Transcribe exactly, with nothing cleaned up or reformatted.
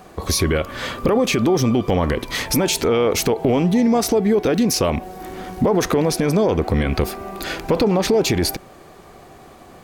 у себя. Рабочий должен был помогать. Значит, что он день масло бьет, а день сам. Бабушка у нас не знала документов. Потом нашла через